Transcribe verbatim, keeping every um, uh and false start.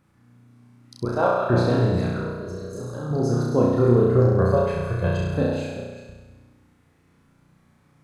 Without understanding the astrophysics, some animals exploit total internal reflection for catching fish.